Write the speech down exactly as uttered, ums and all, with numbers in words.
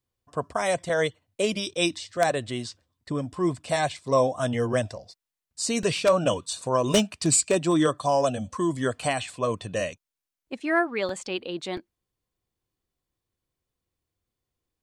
proprietary eighty-eight strategies to improve cash flow on your rentals. See the show notes for a link to schedule your call and improve your cash flow today. If you're a real estate agent